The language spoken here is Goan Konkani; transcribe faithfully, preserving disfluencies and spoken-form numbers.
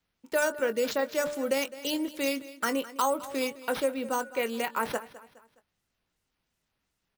तळ प्रदेशाचे फुडें इनफील्ड आनी आउटफील्ड अशे विभाग केल्ले आसात.